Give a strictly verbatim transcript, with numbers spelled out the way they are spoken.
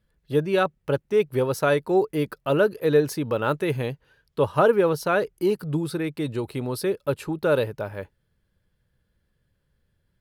यदि आप प्रत्येक व्यवसाय को एक अलग एल.एल.सी. बनाते हैं, तो हर व्यवसाय एक दूसरे के जोखिमों से अछूता रहता है।